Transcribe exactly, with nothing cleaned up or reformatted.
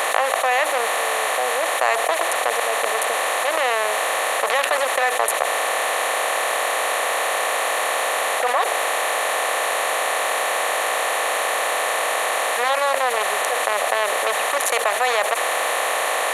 Incroyable, donc ça arrête pas surtout quand on a fait des trucs. Même, faut bien choisir tes vacances, quoi. Comment? Non, non, non, mais du coup, c'est incroyable. Mais du coup, c'est parfois, il n'y a pas...